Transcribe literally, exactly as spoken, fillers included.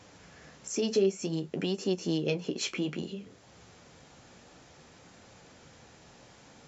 C J C, B T T and H P B.